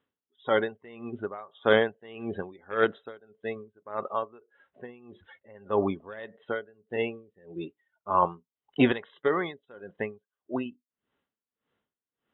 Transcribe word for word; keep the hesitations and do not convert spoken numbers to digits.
certain things about certain things, and we heard certain things about other things, and though we read certain things and we um, even experienced certain things, we